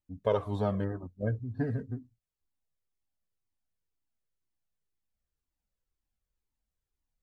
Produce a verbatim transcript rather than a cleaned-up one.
Um parafuso a menos, né?